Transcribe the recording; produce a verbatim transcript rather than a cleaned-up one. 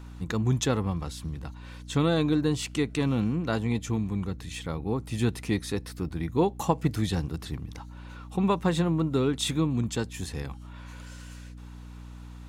그러니까 문자로만 받습니다. 전화 연결된 식객께는 나중에 좋은 분과 드시라고 디저트 케이크 세트도 드리고 커피 두 잔도 드립니다. 혼밥하시는 분들 지금 문자 주세요.